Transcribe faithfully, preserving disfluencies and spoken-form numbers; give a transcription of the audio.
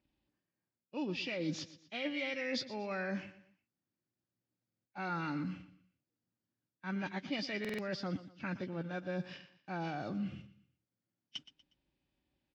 Oh, shades. Aviators or, um, I'm not, I can't say this word, so I'm trying to think of another. Um,